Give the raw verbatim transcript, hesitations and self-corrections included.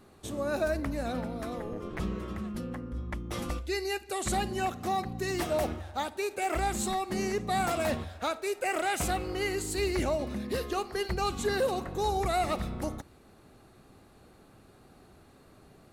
Sueña quinientos años contigo, a ti te rezo mi padre, a ti te rezan mis hijos, y yo en mil noches oscuras busco